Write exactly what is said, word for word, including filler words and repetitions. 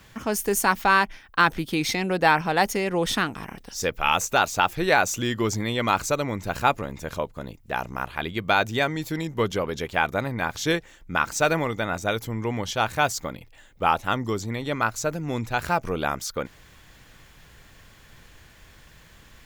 درخواست سفر اپلیکیشن رو در حالت روشن قرار داد. سپس در صفحه اصلی گزینه مقصد منتخب رو انتخاب کنید. در مرحله بعدی هم میتونید با جابجا کردن نقشه مقصد مورد نظرتون رو مشخص کنید. بعد هم گزینه مقصد منتخب رو لمس کنید.